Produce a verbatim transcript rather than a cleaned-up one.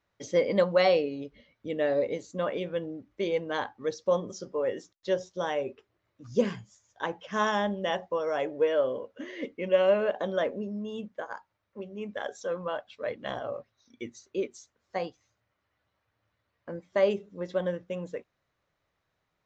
So in a way, you know, it's not even being that responsible. It's just like, yes, I can, therefore I will, you know, and like we need that. We need that so much right now. It's it's faith. And faith was one of the things that